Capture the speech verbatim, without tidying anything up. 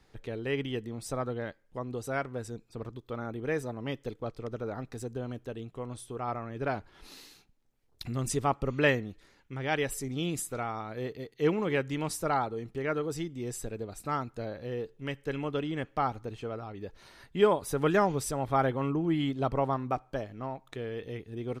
perché Allegri ha dimostrato che quando serve, se, soprattutto nella ripresa, non mette il quattro tre tre, anche se deve mettere Rincon o Sturaro nei tre, non si fa problemi, magari a sinistra. È, è uno che ha dimostrato, impiegato così, di essere devastante, e mette il motorino e parte, diceva Davide. Io, se vogliamo, possiamo fare con lui la prova Mbappé, no? Che è,